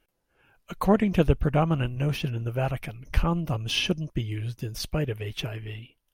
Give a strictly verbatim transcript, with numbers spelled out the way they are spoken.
According to the predominant notion in the Vatican, condoms shouldn't be used in spite of H I V.